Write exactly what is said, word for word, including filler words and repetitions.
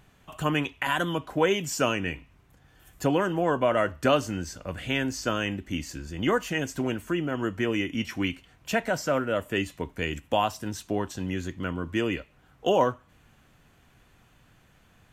upcoming Adam McQuaid signing. To learn more about our dozens of hand-signed pieces and your chance to win free memorabilia each week, check us out at our Facebook page, Boston Sports and Music Memorabilia, or